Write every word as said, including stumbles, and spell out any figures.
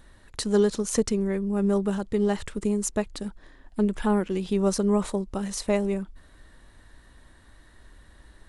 to the little sitting room where Milburgh had been left with the inspector, and apparently he was unruffled by his failure.